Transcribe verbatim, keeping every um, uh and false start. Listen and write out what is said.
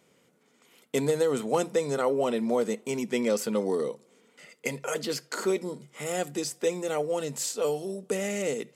And then there was one thing that I wanted more than anything else in the world. And I just couldn't have this thing that I wanted so bad.